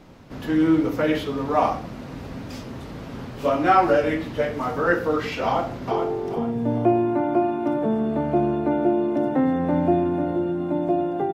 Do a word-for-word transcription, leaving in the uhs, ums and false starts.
to the face of the rod. So I'm now ready to take my very first shot.